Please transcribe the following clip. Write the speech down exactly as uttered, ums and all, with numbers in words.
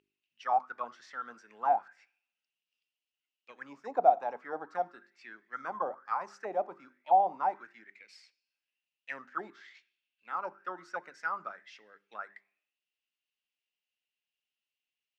jogged a bunch of sermons and left. But when you think about that, if you're ever tempted to, remember, I stayed up with you all night with Eutychus and preached, not a thirty-second soundbite short, like